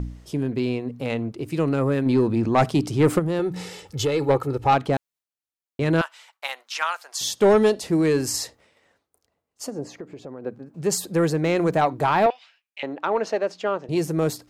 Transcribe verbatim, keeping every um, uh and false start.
human being, and if you don't know him, you will be lucky to hear from him. Jay, welcome to the podcast. Anna and Jonathan Stormont, who is, it says in Scripture somewhere that this there is a man without guile, and I want to say that's Jonathan. He is the most